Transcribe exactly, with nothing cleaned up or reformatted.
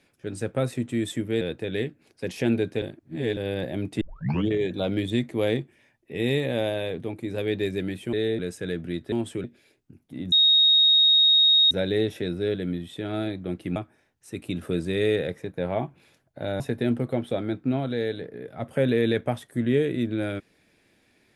Je ne sais pas si tu suivais la télé, cette chaîne de télé, et le M T V, de la musique, ouais. Et euh, donc, ils avaient des émissions, et les célébrités, sur, ils allaient chez eux, les musiciens, donc ils ce qu'ils faisaient, et cetera. Euh, c'était un peu comme ça. Maintenant, les, les- après, les, les particuliers, ils, euh,